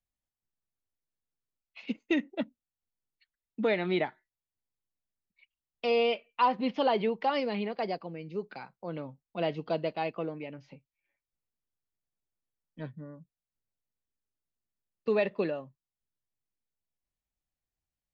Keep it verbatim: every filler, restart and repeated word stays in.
Bueno, mira, eh, ¿has visto la yuca? Me imagino que allá comen yuca, ¿o no? O la yuca es de acá de Colombia, no sé. Ajá. Tubérculo.